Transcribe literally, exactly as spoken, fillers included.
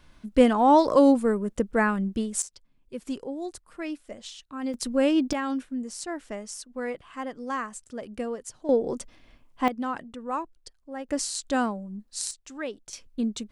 Been all over with the brown beast. If the old crayfish, on its way down from the surface, where it had at last let go its hold, had not dropped like a stone straight into